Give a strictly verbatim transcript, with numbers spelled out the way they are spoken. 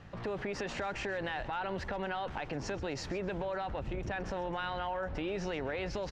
up to a piece of structure and that bottom's coming up, I can simply speed the boat up a few tenths of a mile an hour to easily raise those